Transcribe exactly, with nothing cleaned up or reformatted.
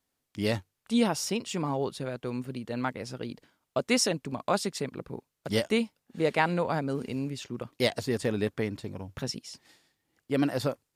Ja. De har sindssygt meget råd til at være dumme, fordi Danmark er så rigt. Og det sendte du mig også eksempler på. Og ja. Det vil jeg gerne nå at have med, inden vi slutter. Ja, altså jeg taler letbane, tænker du? Præcis. Jamen altså,